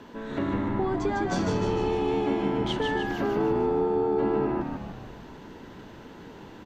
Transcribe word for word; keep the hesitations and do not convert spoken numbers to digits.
我将青春付